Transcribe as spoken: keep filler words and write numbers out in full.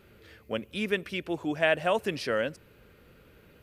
when even people who had health insurance